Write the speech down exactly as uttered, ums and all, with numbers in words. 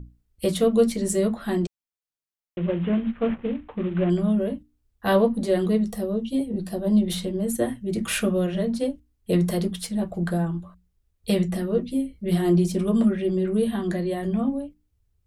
ekyogokiriza yo kuhandikibwa John Fofe ku rugano rwe abo kugira ngo ebitabo bye bikaba nibishemeza biri kushoborera gye ebitari kukira kugamba. Ebitabo bye bihandikirwa mu rurimi rw'ihanga rya Norway